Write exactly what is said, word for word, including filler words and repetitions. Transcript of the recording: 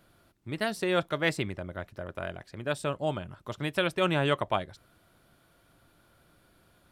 Mitä jos se ei olekaan vesi, mitä me kaikki tarvitaan eläkseen? Mitä jos se on omena? Koska niitä selvästi on ihan joka paikasta.